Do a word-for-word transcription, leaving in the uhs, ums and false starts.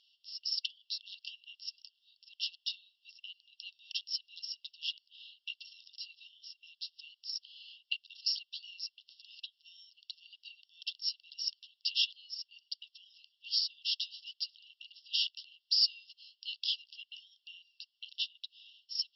Start looking at some of the work that you do within the emergency medicine division at the Level two Health at Vets. It obviously plays a vital role in developing emergency medicine practitioners and evolving research to effectively and efficiently serve the acutely ill and injured. So